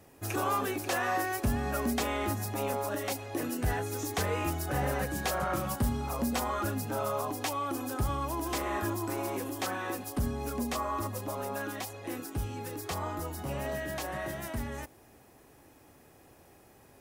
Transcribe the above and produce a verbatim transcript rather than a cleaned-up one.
Call me back, no games being played, and that's a straight facts, girl. I wanna know, wanna know, can I be a friend through all the lonely nights and even on the weekends?